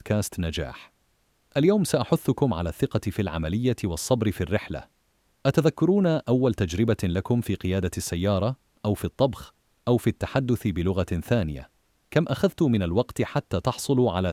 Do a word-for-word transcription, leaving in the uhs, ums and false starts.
بودكاست نجاح. اليوم سأحثكم على الثقة في العملية والصبر في الرحلة. أتذكرون أول تجربة لكم في قيادة السيارة أو في الطبخ أو في التحدث بلغة ثانية؟ كم أخذت من الوقت حتى تحصلوا على